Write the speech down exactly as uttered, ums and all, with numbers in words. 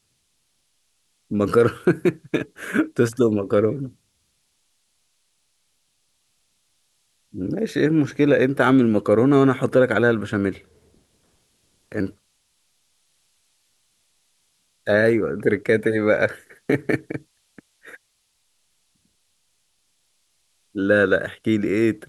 مكرونة. تسلق مكرونة. ماشي، ايه المشكلة؟ انت عامل مكرونة وانا احط لك عليها البشاميل. انت. ايوه، تركات ايه بقى؟ لا لا، احكي لي ايه.